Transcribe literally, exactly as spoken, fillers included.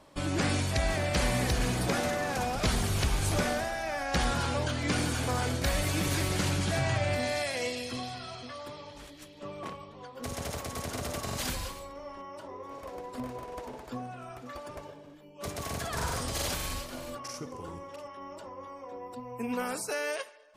Triple. And I said